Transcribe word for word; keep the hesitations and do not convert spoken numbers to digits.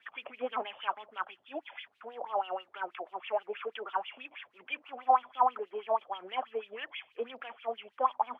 Expliquez-nous les différentes narrations pour faire des photographies, découvrir ensemble des endroits merveilleux et nous passons du temps ensemble.